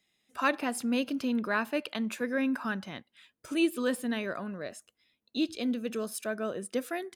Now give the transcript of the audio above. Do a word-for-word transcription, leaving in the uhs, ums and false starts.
Podcast may contain graphic and triggering content. Please listen at your own risk. Each individual struggle is different,